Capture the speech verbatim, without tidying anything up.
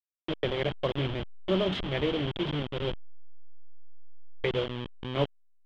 te alegras por mí. Me, yo no, me alegro muchísimo por vos, pero no